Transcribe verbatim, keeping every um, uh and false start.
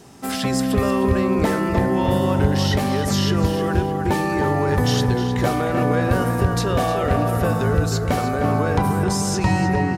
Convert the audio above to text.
She's floating in the water, she is sure to be a witch. They're coming with the tar and feathers, coming with the seething